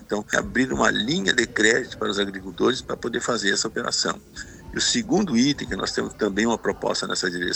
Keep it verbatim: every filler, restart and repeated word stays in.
Então, abrir uma linha de crédito para os agricultores para poder fazer essa operação. E o segundo item, que nós temos também uma proposta nessa direção,